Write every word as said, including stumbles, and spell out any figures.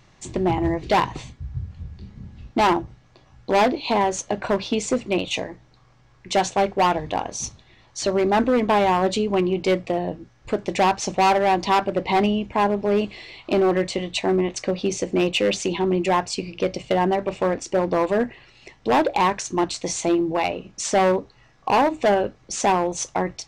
the manner of death. Now, blood has a cohesive nature, just like water does. So remember in biology when you did the put the drops of water on top of the penny, probably, in order to determine its cohesive nature, see how many drops you could get to fit on there before it spilled over? Blood acts much the same way. So all of the cells are